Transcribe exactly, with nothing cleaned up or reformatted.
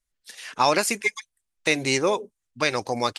Ahora sí tengo entendido, bueno, como aquí